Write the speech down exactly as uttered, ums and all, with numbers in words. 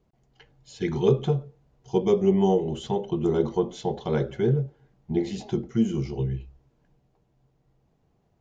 Ces grottes, probablement au centre de la grotte centrale actuelle, n'existent plus aujourd'hui.